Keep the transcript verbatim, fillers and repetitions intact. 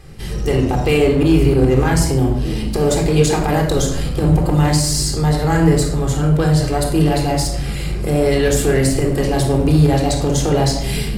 del papel, vidrio y demás, sino todos aquellos aparatos ya un poco más, más grandes, como son, pueden ser las pilas, las, eh, los fluorescentes, las bombillas, las consolas,